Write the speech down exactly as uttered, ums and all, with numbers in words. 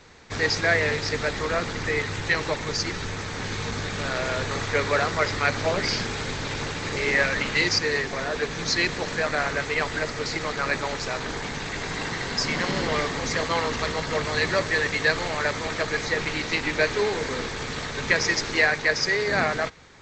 Tesla et avec ces bateaux-là, tout est, tout est encore possible. Euh, donc euh, voilà, moi je m'accroche. Et euh, l'idée c'est voilà, de pousser pour faire la, la meilleure place possible en arrivant au sable. Sinon, euh, concernant l'entraînement pour le Vendée Globe, bien évidemment, à la fois en termes de fiabilité du bateau, euh, de casser ce qu'il y a à casser, à la